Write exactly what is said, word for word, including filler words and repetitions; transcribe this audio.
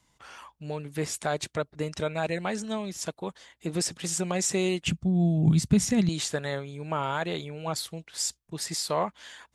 uma universidade para poder entrar na área, mas não, isso sacou? E você precisa mais ser, tipo, especialista, né, em uma área, em um assunto s- por si só,